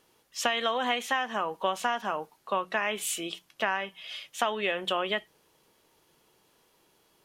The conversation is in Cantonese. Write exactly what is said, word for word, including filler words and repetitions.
細佬喺沙頭角沙頭角街市街收養咗一